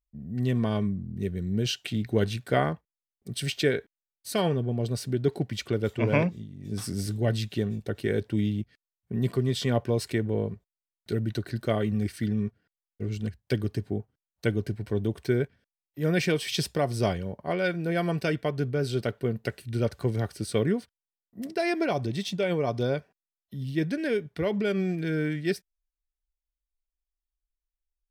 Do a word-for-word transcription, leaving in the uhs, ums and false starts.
nie ma, nie wiem, myszki, gładzika. Oczywiście są, no bo można sobie dokupić klawiaturę uh-huh. i z, z gładzikiem, takie etui, niekoniecznie aplowskie, bo robi to kilka innych firm, różnych tego typu, tego typu produkty. I one się oczywiście sprawdzają, ale no ja mam te iPady bez, że tak powiem, takich dodatkowych akcesoriów. I dajemy radę, dzieci dają radę. Jedyny problem jest